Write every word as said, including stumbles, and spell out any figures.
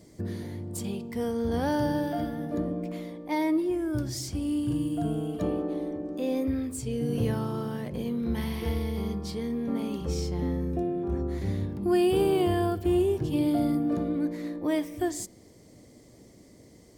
Take a look and you'll see into your imagination. We'll begin with the